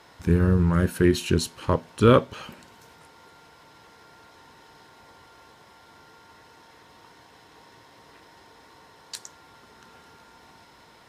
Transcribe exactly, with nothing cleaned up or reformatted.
There, my face just popped up.